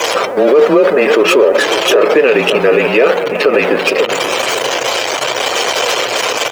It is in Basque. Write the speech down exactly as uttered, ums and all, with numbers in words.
Mugatuak nahiz osoak, sarpenarekin alegia, izan daitezke.